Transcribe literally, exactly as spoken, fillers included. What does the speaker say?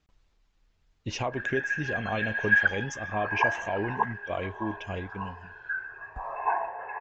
Ich habe kürzlich an einer Konferenz arabischer Frauen in Beirut teilgenommen.